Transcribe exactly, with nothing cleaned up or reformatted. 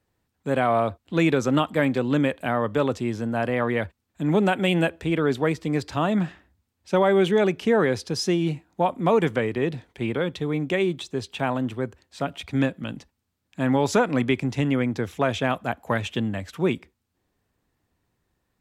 that our leaders are not going to limit our abilities in that area. And wouldn't that mean that Peter is wasting his time? So I was really curious to see what motivated Peter to engage this challenge with such commitment. And we'll certainly be continuing to flesh out that question next week.